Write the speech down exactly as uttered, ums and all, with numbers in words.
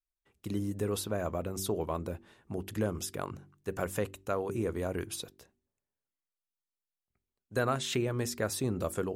Glider och svävar den sovande mot glömskan, det perfekta och eviga ruset. Denna kemiska syndaförlåtelse